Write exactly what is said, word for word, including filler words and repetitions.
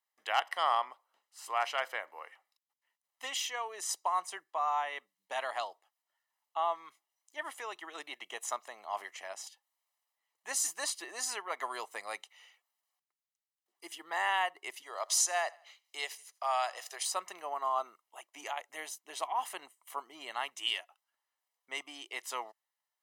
dot com slash iFanboy. This show is sponsored by BetterHelp. Um, you ever feel like you really need to get something off your chest? This is this this is a, like a real thing. Like, if you're mad, if you're upset, if uh, if there's something going on, like the I, there's there's often for me an idea. Maybe it's a